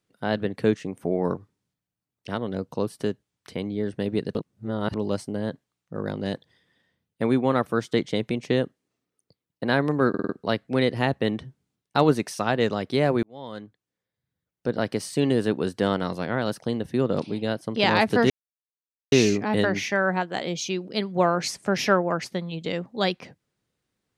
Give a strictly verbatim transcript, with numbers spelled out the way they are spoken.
I had been coaching for, I don't know, close to ten years maybe at the no, a little less than that, or around that. And we won our first state championship. And I remember, like, when it happened, I was excited, like, yeah, we won. But, like, as soon as it was done, I was like, all right, let's clean the field up. We got something yeah, else I to for do. I and, for sure have that issue, and worse, for sure worse than you do. Like,